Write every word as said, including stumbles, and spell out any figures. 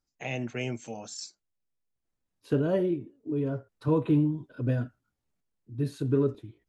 and reinforce. Today we are talking about disability.